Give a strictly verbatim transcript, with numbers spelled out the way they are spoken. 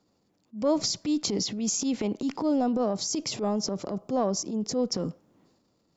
Both speeches received an equal number of six rounds of applause in total.